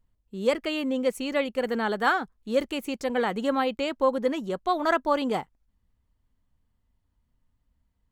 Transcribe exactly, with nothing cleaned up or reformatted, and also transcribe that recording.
இயற்கையை நீங்க சீரழிக்கறதுனால தான் இயற்கை சீற்றங்கள் அதிகமாயிட்டே போகுதுன்னு எப்போ உணரப் போறீங்க?